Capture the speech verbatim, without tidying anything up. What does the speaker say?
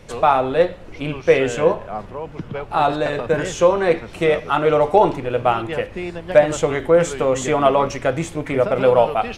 spalle il peso alle persone che hanno i loro conti nelle banche. Penso che questo sia una logica distruttiva per l'Europa.